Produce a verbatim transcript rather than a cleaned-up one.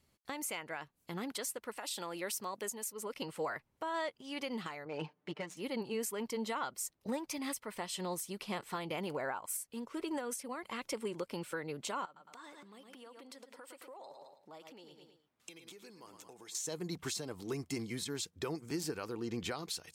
I'm Sandra, and I'm just the professional your small business was looking for. But you didn't hire me because you didn't use LinkedIn Jobs. LinkedIn has professionals you can't find anywhere else, including those who aren't actively looking for a new job, but might be open to the perfect role, like me. In a given month, over seventy percent of LinkedIn users don't visit other leading job sites.